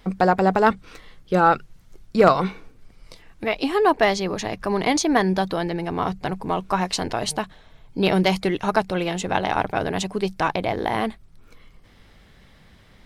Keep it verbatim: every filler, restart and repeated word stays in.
pälä, pälä, pälä. Ja joo. Okei, ihan nopea sivuseikka. Mun ensimmäinen tatuointi, minkä mä oon ottanut, kun mä oon ollut kahdeksantoista, niin on tehty, hakattu liian syvälle ja arpeutunut ja se kutittaa edelleen.